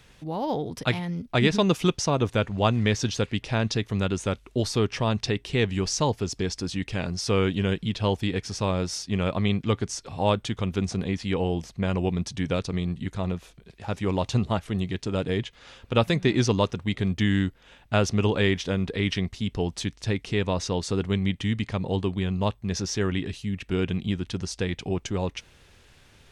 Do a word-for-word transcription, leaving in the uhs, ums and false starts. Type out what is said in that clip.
world. I, and I guess on the flip side of that, one message that we can take from that is that also try and take care of yourself as best as you can. So, you know, eat healthy, exercise, you know, I mean, look, it's hard to convince an eighty-year-old man or woman to do that. I mean, you kind of have your lot in life when you get to that age. But I think there is a lot that we can do as middle-aged and aging people to take care of ourselves so that when we do become older, we are not necessarily a huge burden either to the state or to our